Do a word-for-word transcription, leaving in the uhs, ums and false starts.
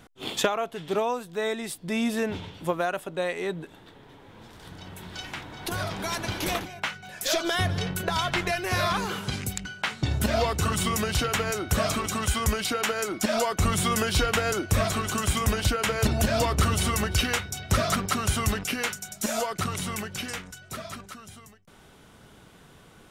Shout out to Drones, Dailies, Deezen for hverven der id. Toi que ce mes chamelles, que que ce mes chamelles, toi que ce mes chamelles, que que ce mes chamelles, toi que ce mes kid, que que ce mes kid, toi que ce mes kid.